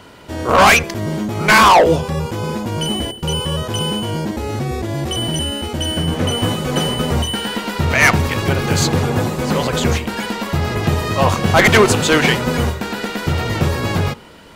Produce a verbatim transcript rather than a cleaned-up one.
Right now! Bam! Getting good at this. It smells like sushi. Ugh, I could do with some sushi.